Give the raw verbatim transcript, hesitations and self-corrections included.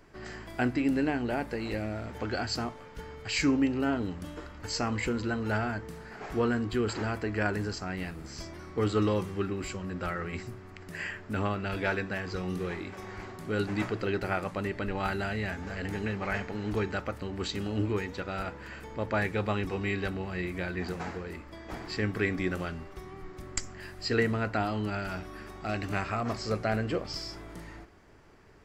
Ang tingin nila ang lahat ay uh, pag-asa, assuming lang, assumptions lang lahat. Walang Diyos, lahat ay galing sa science or the law of evolution ni Darwin. No, nagaling tayo sa unggoy. Well, hindi po talaga nakakapanipaniwala yan. Dahil hanggang ngayon, marami pang unggoy. Dapat naubusin mo unggoy. Tsaka, papayag ka bang yung pamilya mo ay galing sa unggoy? Siyempre, hindi naman. Sila yung mga taong uh, uh, nangahamak sa salita ng Diyos.